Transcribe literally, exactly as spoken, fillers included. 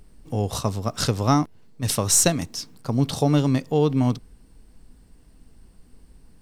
או חברה, חברה מפרסמת כמות חומר מאוד מאוד